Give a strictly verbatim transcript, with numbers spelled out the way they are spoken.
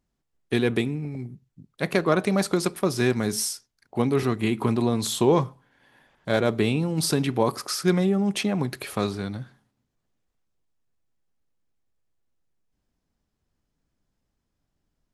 Ele é bem. É que agora tem mais coisa pra fazer, mas quando eu joguei, quando lançou, era bem um sandbox que você meio não tinha muito o que fazer, né?